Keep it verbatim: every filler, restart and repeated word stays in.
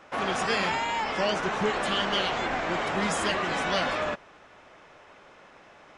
In his hand, calls the quick timeout with three seconds left.